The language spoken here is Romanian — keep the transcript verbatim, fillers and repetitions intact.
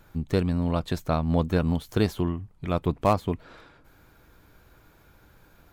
în termenul acesta modern, nu? Stresul la tot pasul.